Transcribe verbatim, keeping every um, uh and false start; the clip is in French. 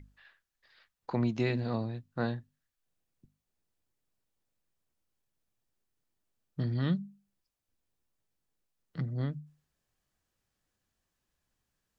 Comme idée, là, ouais. Ouais. Mhm. Mhm.